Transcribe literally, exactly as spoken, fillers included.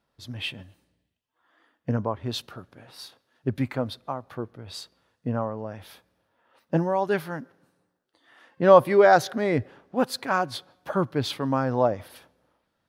His mission and about His purpose. It becomes our purpose in our life. And we're all different. You know, if you ask me, what's God's purpose for my life?